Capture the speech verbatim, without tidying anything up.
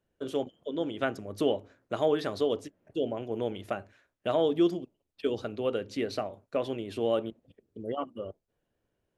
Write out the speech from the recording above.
说芒果糯米饭怎么做，然后我就想说我自己做芒果糯米饭，然后 YouTube 就有很多的介绍，告诉你说你怎么样的。